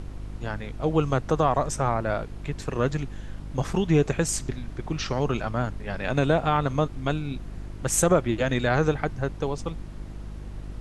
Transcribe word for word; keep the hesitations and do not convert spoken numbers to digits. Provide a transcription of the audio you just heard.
يعني أول ما تضع رأسها على كتف الرجل مفروض هي تحس بال- بكل شعور الأمان. يعني أنا لا أعلم ما ما ال- ما السبب يعني إلى هذا الحد حتى وصل.